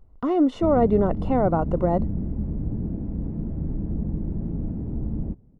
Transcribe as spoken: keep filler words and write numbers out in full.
I am sure I do not care about the bread.